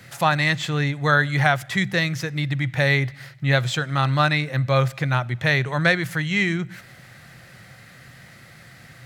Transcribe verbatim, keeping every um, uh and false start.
financially where you have two things that need to be paid and you have a certain amount of money and both cannot be paid. Or maybe for you,